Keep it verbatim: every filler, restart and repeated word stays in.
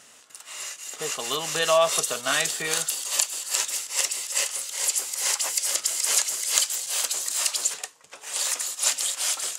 Take a little bit off with the knife here.